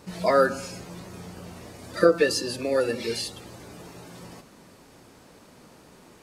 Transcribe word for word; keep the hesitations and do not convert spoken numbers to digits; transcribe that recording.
our purpose is more than just